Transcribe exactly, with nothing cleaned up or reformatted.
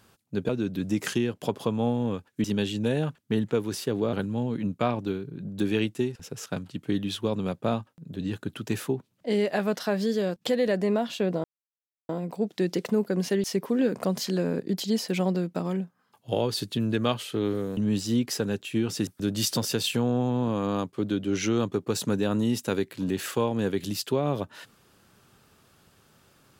ne pas de, de décrire proprement les imaginaires, mais ils peuvent aussi avoir réellement une part de, de vérité. Ça serait un petit peu illusoire de ma part de dire que tout est faux. Et à votre avis, quelle est la démarche d'un un groupe de techno comme Salut c'est cool quand il utilise ce genre de paroles? Oh, c'est une démarche, euh, une musique, sa nature, c'est de distanciation, euh, un peu de, de jeu, un peu postmoderniste avec les formes et avec l'histoire.